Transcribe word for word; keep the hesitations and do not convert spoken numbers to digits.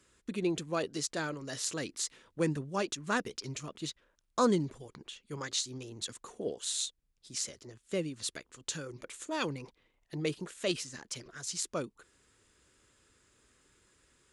beginning to write this down on their slates, when the White Rabbit interrupted. "Unimportant, Your Majesty means, of course," he said in a very respectful tone, but frowning and making faces at him as he spoke.